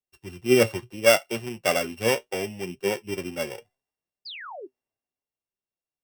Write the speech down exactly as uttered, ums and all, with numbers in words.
Dispositiu de sortida és un televisor o un monitor d'ordinador.